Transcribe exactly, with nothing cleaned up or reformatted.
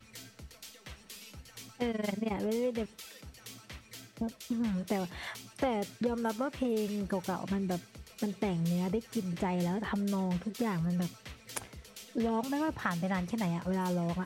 เออเนี่ยไม่ได้แบบอื้อหือแต่แต่ยอมรับว่าเพลงเก่าๆมันแบบมันแต่งเนื้อได้กินใจแล้วทำนองทุกอย่างมันแบบร้องไม่ว่าผ่านไปนานแค่ไหนอะเวลาร้องอะ